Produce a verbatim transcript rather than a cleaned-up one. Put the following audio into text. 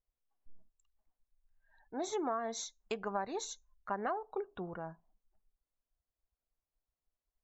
Нажимаешь и говоришь «Канал Культура».